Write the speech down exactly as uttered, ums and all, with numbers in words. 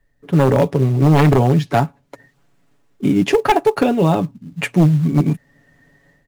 na Europa, não, não lembro onde, tá? E tinha um cara tocando lá, tipo,